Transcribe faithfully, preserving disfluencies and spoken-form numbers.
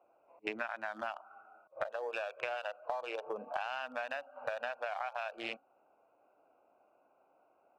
بمعنى ما، فلولا كانت قرية آمنت فنفعها إيمانها